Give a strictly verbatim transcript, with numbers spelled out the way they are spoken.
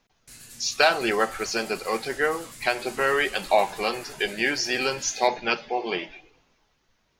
Stanley represented Otago, Canterbury and Auckland in New Zealand's top netball league.